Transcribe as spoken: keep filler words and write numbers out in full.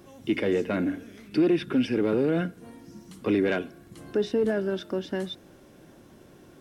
y Cayetana. ¿Tú eres conservadora o liberal? Pues soy las dos cosas.